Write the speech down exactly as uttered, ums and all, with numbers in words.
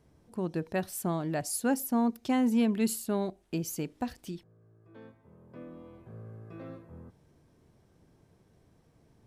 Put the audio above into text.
Cours de persan, la soixante-quinzième leçon, et c'est parti.